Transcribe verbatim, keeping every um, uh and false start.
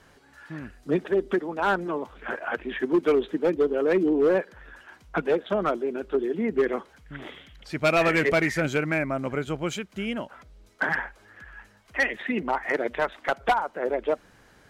mm. mentre per un anno ha ricevuto lo stipendio dalla Juve, adesso è un allenatore libero. Mm. Si parlava eh, del Paris Saint-Germain, ma hanno preso Pochettino. Eh sì, ma era già scattata, era già